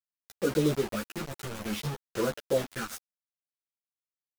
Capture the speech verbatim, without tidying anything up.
are delivered by cable television direct broadcast.